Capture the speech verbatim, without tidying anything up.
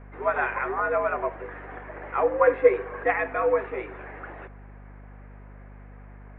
ولا عمالة ولا مصروف. أول شيء تعب أول شيء